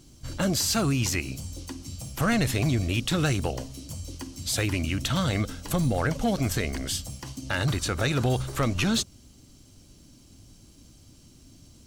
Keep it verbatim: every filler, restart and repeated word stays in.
And so easy. For anything you need to label. Saving you time for more important things. And it's available from just